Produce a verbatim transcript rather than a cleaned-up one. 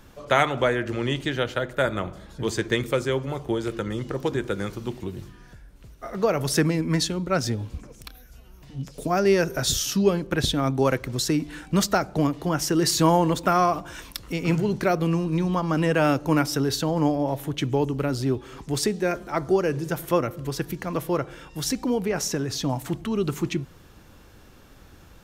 tá no Bayern de Munique e já achar que tá. Não, Sim. você tem que fazer alguma coisa também para poder estar tá dentro do clube. Agora, você mencionou o Brasil. Qual é a sua impressão agora que você não está com, com a seleção, não está involucrado de nenhuma maneira com a seleção ou o futebol do Brasil? Você agora, desde fora, você ficando fora, você como vê a seleção, o futuro do futebol?